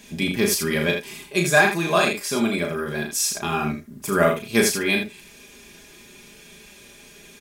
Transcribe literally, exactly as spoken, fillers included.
deep history of it, exactly like so many other events um, throughout history. And